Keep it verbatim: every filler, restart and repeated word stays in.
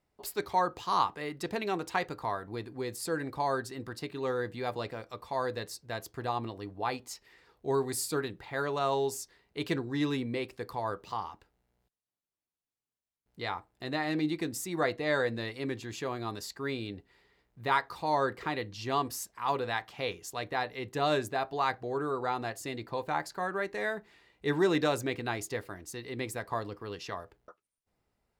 helps the card pop, depending on the type of card. With with certain cards in particular, if you have like a, a card that's that's predominantly white, or with certain parallels, it can really make the card pop. Yeah, and that, I mean, you can see right there in the image you're showing on the screen, that card kind of jumps out of that case. Like that, it does, that black border around that Sandy Koufax card right there, it really does make a nice difference. It, it makes that card look really sharp.